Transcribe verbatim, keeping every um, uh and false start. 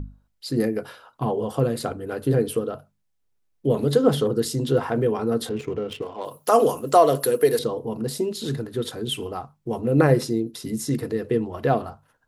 是严格啊。我后来想明白，就像你说的，我们这个时候的心智还没完全成熟的时候，当我们到了隔辈的时候，我们的心智可能就成熟了，我们的耐心、脾气可能也被磨掉了。